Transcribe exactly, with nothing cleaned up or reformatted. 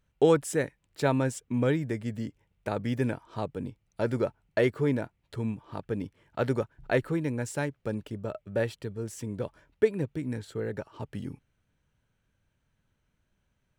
ꯑꯣꯠꯁꯦ ꯆꯥꯃꯁ ꯃꯔꯤꯗꯒꯤꯗꯤ ꯇꯥꯕꯤꯗꯅ ꯍꯥꯞꯄꯅꯤ ꯑꯗꯨꯒ ꯑꯩꯈꯣꯏꯅ ꯊꯨꯝ ꯍꯥꯞꯄꯅꯤ ꯑꯗꯨꯒ ꯑꯩꯈꯣꯏꯅ ꯉꯁꯥꯏ ꯄꯟꯈꯤꯕ ꯚꯦꯖꯤꯇꯦꯕꯜꯁꯤꯡꯗꯣ ꯄꯤꯛꯅ ꯄꯤꯛꯅ ꯁꯣꯏꯔꯒ ꯍꯥꯞꯄꯤꯌꯨ꯫